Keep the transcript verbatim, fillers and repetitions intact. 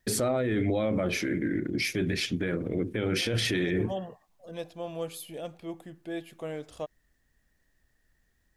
ça, et moi, bah, je, je fais des, des, des recherches et Honnêtement, honnêtement, moi je suis un peu occupé, tu connais le travail.